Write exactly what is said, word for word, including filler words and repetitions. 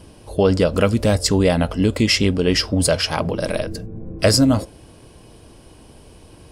Holdja gravitációjának lökéséből és húzásából ered. Ezen a